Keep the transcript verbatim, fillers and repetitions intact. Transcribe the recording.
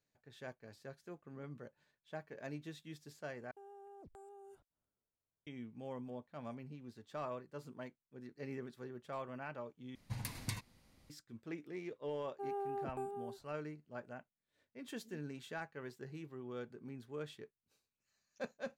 Shaka. See, I still can remember it. Shaka, and he just used to say that. You more and more come. I mean, he was a child. It doesn't make any difference whether you're a child or an adult. You completely, or it can come more slowly, like that. Interestingly, Shaka is the Hebrew word that means worship.